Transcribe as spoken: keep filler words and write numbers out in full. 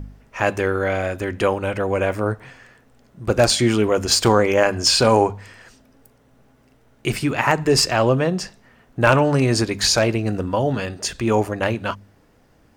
had their uh, their donut or whatever. But that's usually where the story ends. So if you add this element, not only is it exciting in the moment to be overnight in a